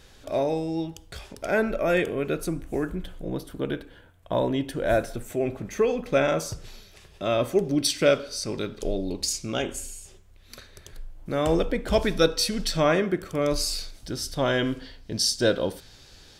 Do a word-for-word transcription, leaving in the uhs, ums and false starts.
I'll, and I, oh, that's important, almost forgot it. I'll need to add the form control class uh, for Bootstrap so that it all looks nice. Now let me copy that two times, because this time instead of